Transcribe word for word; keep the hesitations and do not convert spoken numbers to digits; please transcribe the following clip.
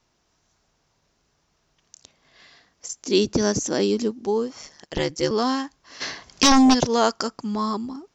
Встретила свою любовь, родила и умерла как мама.